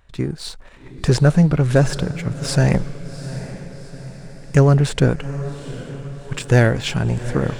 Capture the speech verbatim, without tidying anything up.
use. 'Tis nothing but a vestige of the same, ill understood, which there is shining through.